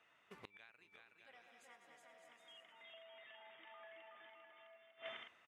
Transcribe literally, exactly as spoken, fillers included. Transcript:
Garrido.